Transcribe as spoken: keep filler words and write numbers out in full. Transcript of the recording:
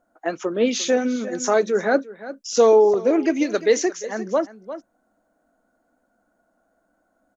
information inside your head. So they will give you the basics, and once